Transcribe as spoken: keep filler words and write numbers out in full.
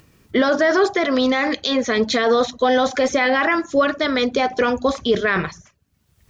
Los dedos terminan ensanchados con los que se agarran fuertemente a troncos y ramas.